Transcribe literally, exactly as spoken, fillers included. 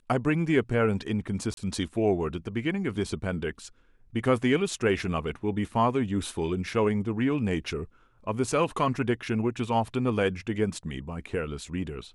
I bring the apparent inconsistency forward at the beginning of this appendix because the illustration of it will be farther useful in showing the real nature of the self-contradiction which is often alleged against me by careless readers.